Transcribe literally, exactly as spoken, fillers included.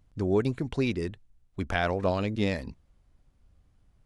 The wooding completed, we paddled on again.